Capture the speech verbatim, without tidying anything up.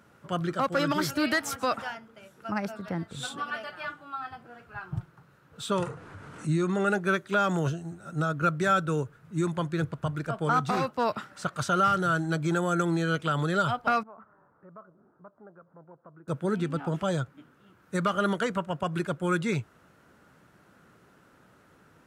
Public apology. Opo, yung mga students po. Mga estudyante. Mga datihan po mga nagreklamo. So, yung mga nagreklamo na agrabyado, yung pang pinagpa-public apology opo, opo. Sa kasalanan na ginawa nung nireklamo nila. Opo. Opo. Eh bakit, ba't nagpa-public apology? Ba't pumpaya? Eh baka naman kayo papapublic apology?